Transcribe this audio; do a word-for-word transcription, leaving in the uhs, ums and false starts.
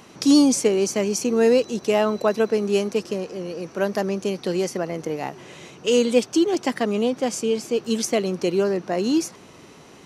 quince de esas diecinueve y quedaron cuatro pendientes que eh, prontamente en estos días se van a entregar. El destino de estas camionetas es irse, irse al interior del país.